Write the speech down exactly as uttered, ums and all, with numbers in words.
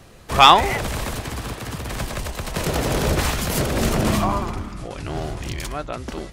¿Jao? Oh no, y me matan tú.